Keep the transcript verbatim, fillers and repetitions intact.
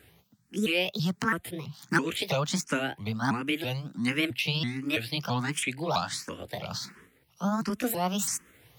je, je platné. No určite očista by mala byť, len neviem, či nevznikol väčší guláš z toho teraz. O, toto závisí